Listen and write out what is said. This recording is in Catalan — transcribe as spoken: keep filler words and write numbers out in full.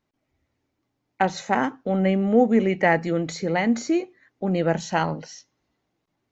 Es fa una immobilitat i un silenci universals.